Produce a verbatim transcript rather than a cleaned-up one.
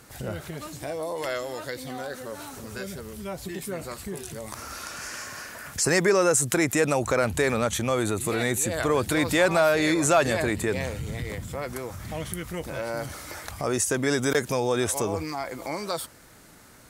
Evo, ovo kaj sam rekao, da se pišem za skupljala. Što nije bilo da su tri tjedna u karantenu, znači novi zatvorenici, prvo tri tjedna i zadnja tri tjedna? Je, je, je, to je bilo. A vi ste bili direktno u odjestodu? Onda